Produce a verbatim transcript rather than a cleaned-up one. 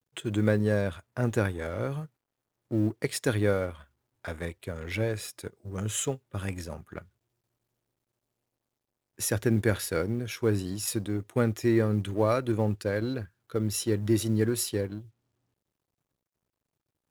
de manière intérieure ou extérieure, avec un geste ou un son par exemple. Certaines personnes choisissent de pointer un doigt devant elles, comme si elles désignaient le ciel.